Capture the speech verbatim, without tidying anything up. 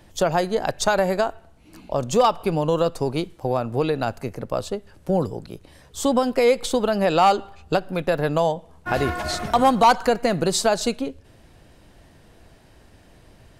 चढ़ाइए, अच्छा रहेगा और जो आपकी मनोरथ होगी भगवान भोलेनाथ की कृपा से पूर्ण होगी। शुभ अंक का एक, शुभ रंग है लाल, लक मीटर है नौ। हरे कृष्ण। अब हम बात करते हैं वृष राशि की।